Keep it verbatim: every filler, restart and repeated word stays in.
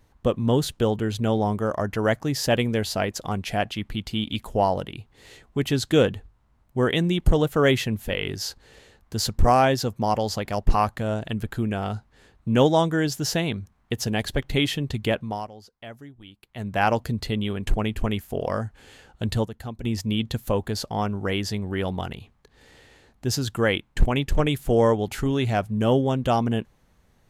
but most builders no longer are directly setting their sights on ChatGPT equality, which is good. We're in the proliferation phase. The surprise of models like Alpaca and Vicuna no longer is the same. It's an expectation to get models every week, and that'll continue in twenty twenty-four until the companies need to focus on raising real money. This is great. twenty twenty-four will truly have no one dominant